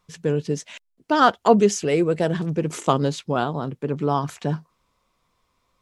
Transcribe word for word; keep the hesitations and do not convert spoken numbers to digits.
abilities. But obviously, we're going to have a bit of fun as well and a bit of laughter.